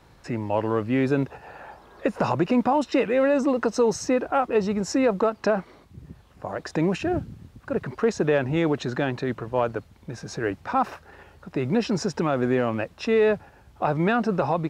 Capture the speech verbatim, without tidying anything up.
See model reviews, and it's the Hobby King Pulse Jet. There it is. Look, it's all set up. As you can see, I've got uh, fire extinguisher. I've got a compressor down here which is going to provide the necessary puff. Got the ignition system over there on that chair. I've mounted the Hobby